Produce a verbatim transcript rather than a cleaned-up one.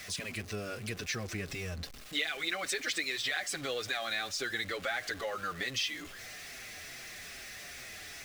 is going to get the get the trophy at the end. Yeah, well, you know what's interesting is Jacksonville has now announced they're going to go back to Gardner Minshew.